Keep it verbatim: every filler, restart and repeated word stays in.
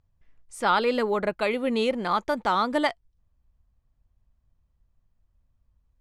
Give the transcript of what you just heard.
சாலைல ஓடுற கழிவு நீர் நாத்தம் தாங்கல.